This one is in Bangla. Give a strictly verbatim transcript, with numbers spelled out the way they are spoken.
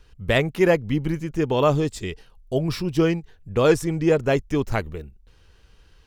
ব্যাঙ্কের এক বিবৃতিতে বলা হয়েছে, অংশু জৈন, ডয়েশ ইন্ডিয়ার দায়িত্বেও থাকবেন।